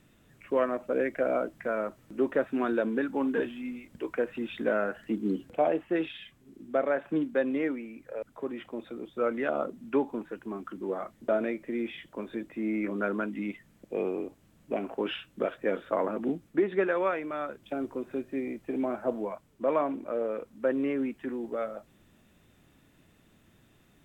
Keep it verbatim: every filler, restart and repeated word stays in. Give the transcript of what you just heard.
شو أنا فريقة كدوكاس مال ملبون دجي دوكاسيش لسيدني تايسش بالرسمي بنيوي كوريش كونسرت أستراليا دو كونسرت من كردوها دانيك تريش كونسرتي هنرمندي دان خوش باختيار صالح بو بيش قال أواي ما كان كونسرتي ترمان هبوا بلام بنيوي ترو با